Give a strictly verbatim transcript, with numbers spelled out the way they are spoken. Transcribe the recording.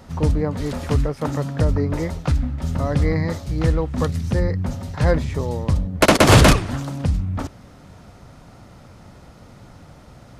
को भी हम एक छोटा सा फटका देंगे। आगे है ये लो पट से हेडशॉट।